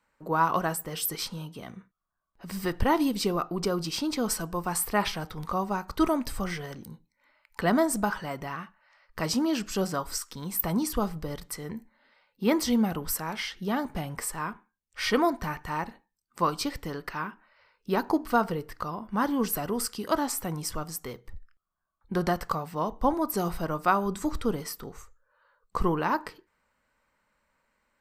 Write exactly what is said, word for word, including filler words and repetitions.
mgła oraz deszcz ze śniegiem. W wyprawie wzięła udział dziesięcioosobowa straż ratunkowa, którą tworzyli Klemens Bachleda, Kazimierz Brzozowski, Stanisław Byrcyn, Jędrzej Marusarz, Jan Pęksa, Szymon Tatar, Wojciech Tylka, Jakub Wawrytko, Mariusz Zaruski oraz Stanisław Zdyb. Dodatkowo pomoc zaoferowało dwóch turystów – Królak